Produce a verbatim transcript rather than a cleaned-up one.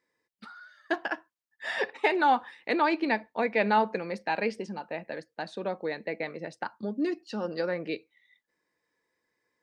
En oo en oo ikinä oikein nauttinut mistään ristisanatehtävistä tai sudokujen tekemisestä, mut nyt se on jotenkin